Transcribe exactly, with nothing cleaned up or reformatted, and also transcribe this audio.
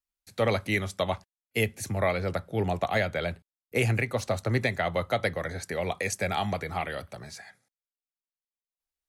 todella kiinnostava eettis-moraaliselta kulmalta ajatellen. Eihän rikostausta mitenkään voi kategorisesti olla esteenä ammatin harjoittamiseen.